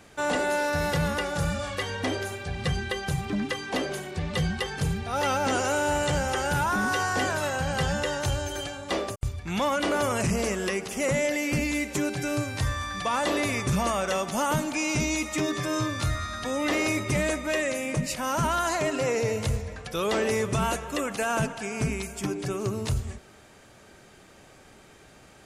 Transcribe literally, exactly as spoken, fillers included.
मन हेले खेली चुतु बाली घर भांगी चुतु पुणी केबे इच्छा हेले तोड़ी बाकु डाकी चुतु।